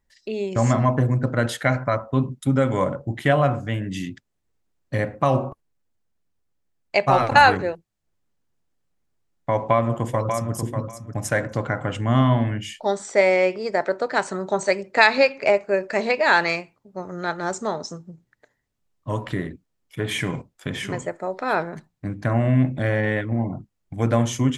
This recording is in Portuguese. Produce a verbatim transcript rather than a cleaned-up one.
Então, uma, Isso. uma pergunta para descartar todo, tudo agora. O que ela vende é É palpável? palpável? Palpável que eu falo assim, você cons- consegue tocar com as mãos? Consegue, dá pra tocar, você não consegue carre- é, ca- carregar, né? na- nas mãos, Ok, fechou, mas é fechou. palpável. Então, é, vamos lá. Vou dar um chute.